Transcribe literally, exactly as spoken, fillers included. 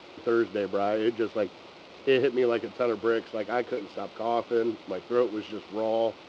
Thursday, Bri. It just like, it hit me like a ton of bricks. Like I couldn't stop coughing. My throat was just raw.